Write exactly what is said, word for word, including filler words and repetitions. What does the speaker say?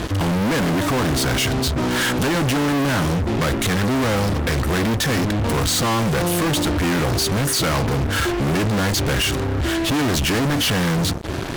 on many recording sessions. They are joined now by Kenny Burrell and Grady Tate for a song that first appeared on Smith's album, Midnight Special. Here is Jay McShann's